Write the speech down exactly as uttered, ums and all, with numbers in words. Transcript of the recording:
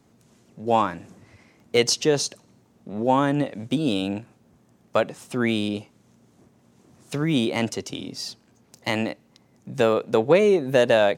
one. It's just one being, but three, three entities. And the the way that uh,